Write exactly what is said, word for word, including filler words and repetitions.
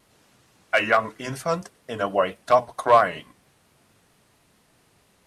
A young infant in a white top crying.